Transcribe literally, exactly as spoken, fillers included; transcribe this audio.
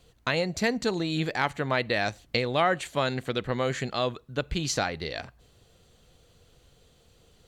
I intend to leave after my death a large fund for the promotion of the peace idea.